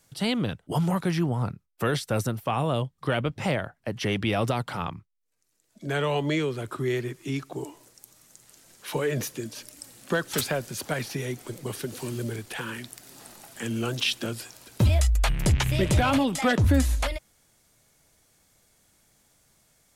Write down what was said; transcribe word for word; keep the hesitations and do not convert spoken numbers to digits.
Attainment. What more could you want? First doesn't follow. Grab a pair at J B L dot com. Not all meals are created equal. For instance, breakfast has the spicy egg McMuffin for a limited time, and lunch doesn't. McDonald's breakfast